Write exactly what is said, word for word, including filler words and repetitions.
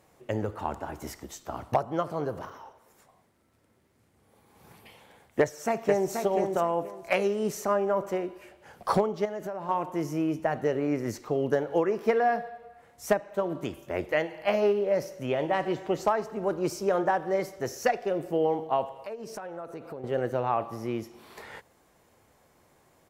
endocarditis could start, but not on the valve. The second, the second sort of acyanotic congenital heart disease that there is is called an auricular septal defect, an A S D, and that is precisely what you see on that list, the second form of acyanotic congenital heart disease.